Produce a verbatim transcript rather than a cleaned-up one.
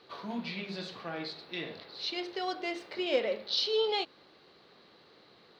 who Jesus Christ is. Și este o descriere cine